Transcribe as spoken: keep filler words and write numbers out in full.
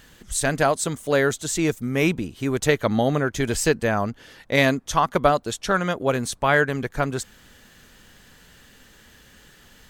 sent out some flares to see if maybe he would take a moment or two to sit down and talk about this tournament, what inspired him to come to